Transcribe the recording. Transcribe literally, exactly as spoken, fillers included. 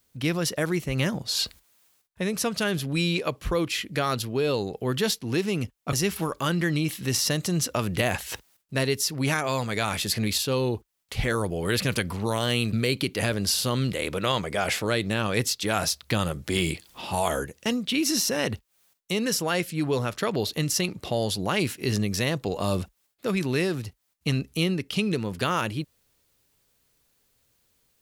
give us everything else. I think sometimes we approach God's will or just living as if we're underneath this sentence of death, that it's, we have, oh my gosh, it's going to be so terrible. We're just going to have to grind, make it to heaven someday. But oh my gosh, for right now, it's just going to be hard. And Jesus said, in this life, you will have troubles. And Saint Paul's life is an example of, though he lived in, in the kingdom of God, he